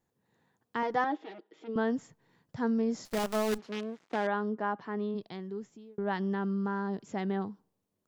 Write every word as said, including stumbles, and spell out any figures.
Ida Simmons, Thamizhavel G Sarangapani and Lucy Ratnammah Samuel